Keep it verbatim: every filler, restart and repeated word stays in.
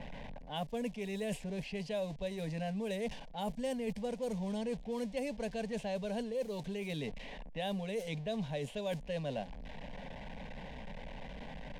आपण केलेल्या सुरक्षेच्या उपाययोजनांमुळे आपल्या नेटवर्कवर होणारे कोणत्याही प्रकारचे सायबर हल्ले रोखले गेले. त्यामुळे एकदम हायसं वाटतंय मला.